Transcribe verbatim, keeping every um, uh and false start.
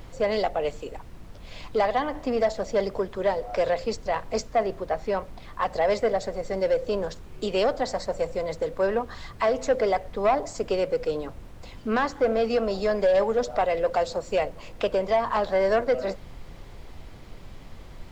en La Parecida. La gran actividad social y cultural que registra esta Diputación a través de la Asociación de Vecinos y de otras asociaciones del pueblo ha hecho que el actual se quede pequeño. Más de medio millón de euros para el local social, que tendrá alrededor de tres